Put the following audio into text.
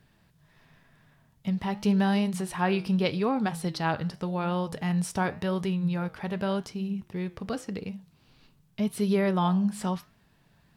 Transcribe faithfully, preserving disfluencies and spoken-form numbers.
Impacting millions is how you can get your message out into the world and start building your credibility through publicity. It's a year-long self